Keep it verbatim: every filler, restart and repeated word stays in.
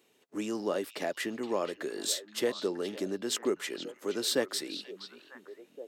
Real-life captioned eroticas. Check the link in the description for the sexy.